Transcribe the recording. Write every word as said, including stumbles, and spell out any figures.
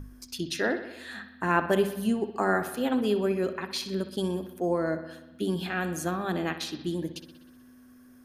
teacher. Uh, but if you are a family where you're actually looking for being hands-on and actually being the teacher,